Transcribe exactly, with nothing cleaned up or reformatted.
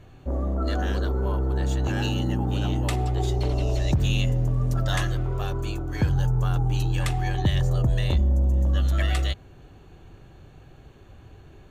Never wanna walk with that shit again. Never wanna walk with that shit again. I thought let Bob be real, let Bob be your real ass little man.